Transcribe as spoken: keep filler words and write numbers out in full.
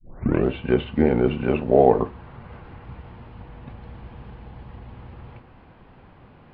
It's just, again, this is just water.